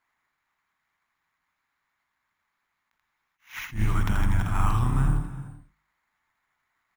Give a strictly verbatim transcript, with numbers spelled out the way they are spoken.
Spüre deine Arme,